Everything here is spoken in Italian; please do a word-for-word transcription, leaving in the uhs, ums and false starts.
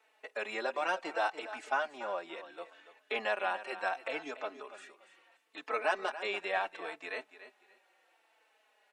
rielaborate da Epifanio Aiello e narrate da Elio Pandolfi. Il programma è ideato e diretto